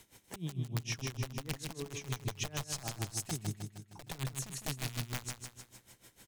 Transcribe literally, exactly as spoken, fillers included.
theme which was the exploration of the jazz side of Sting, done in sixteen ninety-eight.